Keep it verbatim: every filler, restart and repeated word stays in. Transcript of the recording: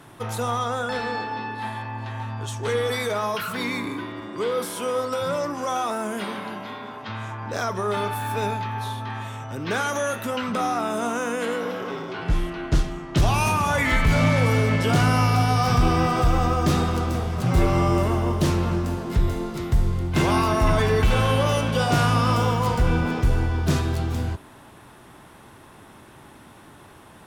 Never fits and never combines. Are you going down? Are you going down?